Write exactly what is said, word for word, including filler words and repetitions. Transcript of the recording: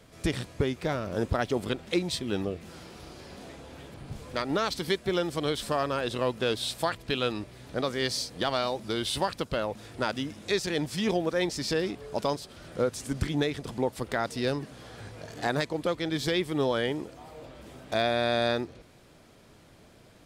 tig pk. En dan praat je over een eencilinder. Nou, naast de Vitpillen van Husqvarna is er ook de Svartpillen. En dat is, jawel, de zwarte pijl. Nou, die is er in vierhonderdéén cc. Althans, het is de driehonderdnegentig blok van K T M. En hij komt ook in de zevenhonderdéén. En